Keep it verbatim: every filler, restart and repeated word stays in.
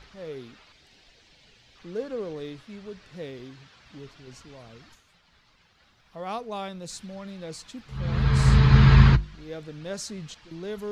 pay. Literally, he would pay with his life. Our outline this morning has two points. We have the message delivered.